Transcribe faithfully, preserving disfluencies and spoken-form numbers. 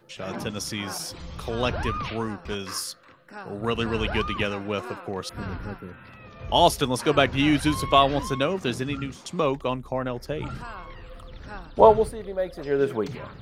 Uh, Tennessee's collective group is really, really good together with, of course. Austin, let's go back to you. Zeusify wants to know if there's any new smoke on Carnell Tate. Well, we'll see if he makes it here this weekend.